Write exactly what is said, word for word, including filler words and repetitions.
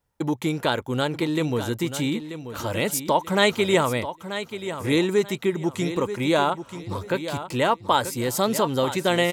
Booking कारकुनान केल्ले मजतीची खरेंच तोखणाय केली हांवें. रेल्वे तिकीट बूकिंग प्रक्रिया म्हाका कितल्या पासियेंसान समजावची ताणें.